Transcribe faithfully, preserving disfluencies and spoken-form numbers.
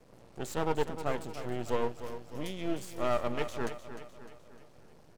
There's several different types of chorizo. We use uh, a mixture of